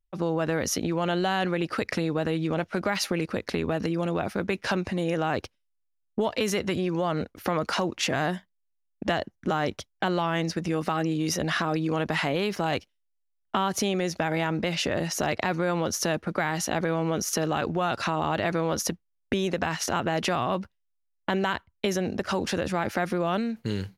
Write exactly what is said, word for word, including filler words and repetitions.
whether it's that you want to learn really quickly, whether you want to progress really quickly, whether you want to work for a big company, like what is it that you want from a culture that like aligns with your values and how you want to behave? Like our team is very ambitious. Like everyone wants to progress. Everyone wants to like work hard. Everyone wants to be the best at their job. And that isn't the culture that's right for everyone. Mm.